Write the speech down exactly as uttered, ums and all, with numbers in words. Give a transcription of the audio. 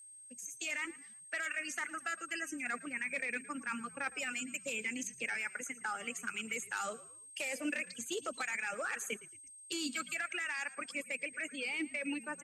existieran, pero al revisar los datos de la señora Juliana Guerrero encontramos rápidamente que ella ni siquiera había presentado el examen de estado, que es un requisito para graduarse. Y yo quiero aclarar, porque sé que el presidente muy